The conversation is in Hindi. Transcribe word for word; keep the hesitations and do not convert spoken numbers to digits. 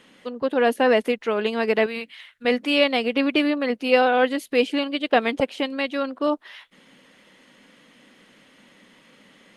उनको थोड़ा सा वैसे ट्रोलिंग वगैरह भी मिलती है, नेगेटिविटी भी मिलती है। और, और जो स्पेशली उनके जो कमेंट सेक्शन में जो उनको